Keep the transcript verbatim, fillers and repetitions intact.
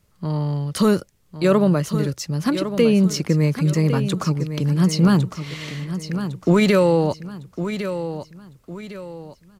어, 저 어, 여러 번 말씀드렸지만 삼십 대인 지금에 굉장히 만족하고 있기는 하지만, 하지만 오히려 오히려 오히려